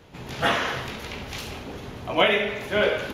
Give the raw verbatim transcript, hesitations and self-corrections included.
I'm waiting. Do it.